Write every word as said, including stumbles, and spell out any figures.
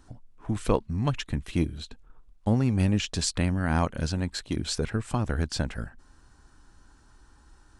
who felt much confused, only managed to stammer out as an excuse that her father had sent her.